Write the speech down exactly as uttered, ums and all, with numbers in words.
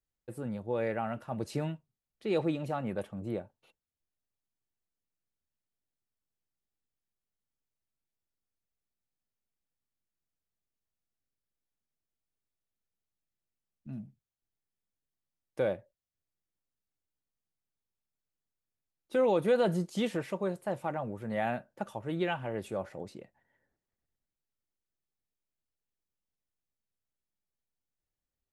字你会让人看不清，这也会影响你的成绩啊。嗯，对，就是我觉得即即使社会再发展五十年，他考试依然还是需要手写。